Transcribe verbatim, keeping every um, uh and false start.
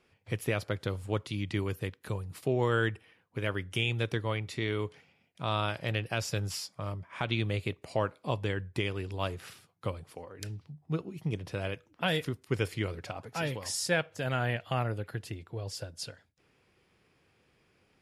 It's the aspect of what do you do with it going forward, with every game that they're going to, uh, and in essence, um, how do you make it part of their daily life going forward? And we, we can get into that at, I, with a few other topics I as well. I accept and I honor the critique. Well said, sir.